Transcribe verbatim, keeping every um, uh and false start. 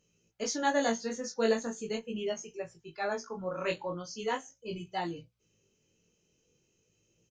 Es una de las tres escuelas así definidas y clasificadas como reconocidas en Italia.